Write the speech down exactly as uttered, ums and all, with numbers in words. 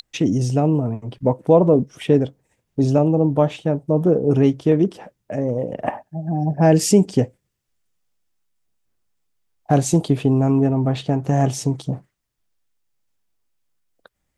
Şey İzlanda'nınki. Bak bu arada şeydir. İzlanda'nın başkentinin adı Reykjavik. Ee, Helsinki. Helsinki, Finlandiya'nın başkenti Helsinki.